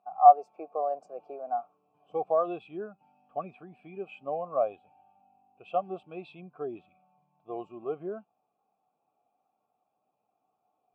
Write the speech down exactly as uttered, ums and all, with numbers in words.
all these people into the Keweenaw. So far this year, twenty-three feet of snow and rising. To some, this may seem crazy. To those who live here,